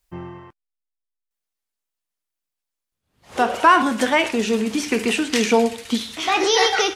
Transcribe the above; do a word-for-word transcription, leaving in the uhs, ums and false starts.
Papa voudrait que je lui dise quelque chose de gentil.